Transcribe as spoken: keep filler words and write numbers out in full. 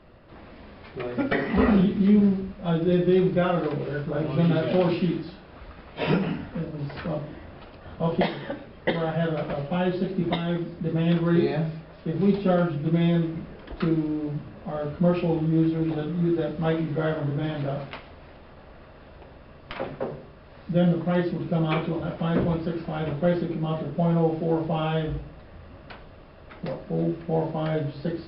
You, you uh, they, they've got it over there. Like it's in that four sheets. It was, uh, okay, where I had a, a five sixty-five demand rate. Yeah. If we charge demand to our commercial users that use that might be driving demand up, then the price would come out to on that five point six five. The price would come out to zero point zero four five, what, zero point four five six